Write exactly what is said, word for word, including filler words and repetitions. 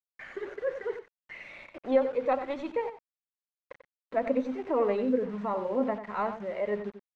E eu, tu acredita... Tu acredita que eu lembro do valor da casa? Era do